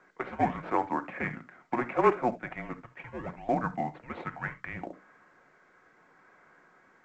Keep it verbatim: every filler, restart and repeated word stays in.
I suppose it sounds archaic, but I cannot help thinking that the people with motorboats miss a great deal.